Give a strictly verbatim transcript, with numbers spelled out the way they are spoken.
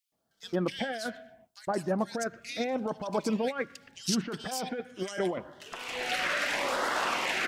in the past by Democrats and Republicans alike. You should pass it right away.